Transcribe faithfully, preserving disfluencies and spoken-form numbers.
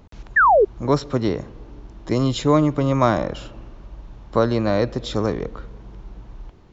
Господи, ты ничего не понимаешь. Полина, это человек.